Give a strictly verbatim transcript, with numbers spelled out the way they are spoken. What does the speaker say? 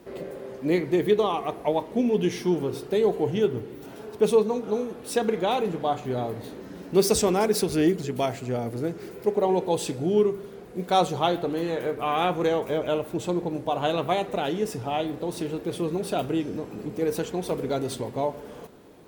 devido ao acúmulo de chuvas tem ocorrido, as pessoas não, não se abrigarem debaixo de árvores, não estacionarem seus veículos debaixo de árvores, né? Procurar um local seguro. Em caso de raio também, a árvore ela funciona como um para-raio, ela vai atrair esse raio, então, ou seja, as pessoas não se abrigam, interessante não se abrigar desse local.